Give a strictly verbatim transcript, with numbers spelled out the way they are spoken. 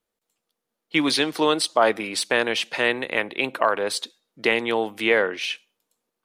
He was influenced by the Spanish pen and ink artist Daniel Vierge.